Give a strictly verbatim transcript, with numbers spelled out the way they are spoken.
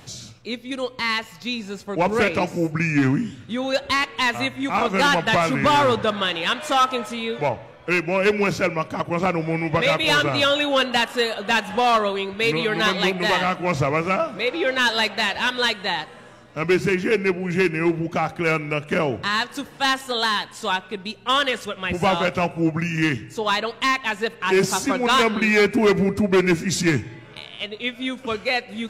If you don't ask Jesus for grace, you will act as if you forgot that you borrowed the money. I'm talking to you. Maybe I'm the only one that's uh, that's borrowing. Maybe you're not like that. Maybe you're not like that. I'm like that. I have to fast a lot so I could be honest with myself. So I don't act as if I have forgotten. And if you forget, you